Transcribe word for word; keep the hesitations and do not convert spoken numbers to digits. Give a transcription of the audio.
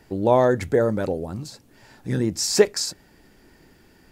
large bare metal ones. You'll need six